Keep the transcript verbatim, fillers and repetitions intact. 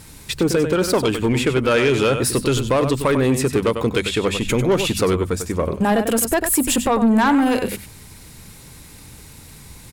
się tym zainteresować, bo mi się wydaje, że jest to też bardzo fajna inicjatywa w kontekście właśnie ciągłości całego festiwalu. Na retrospekcji przypominamy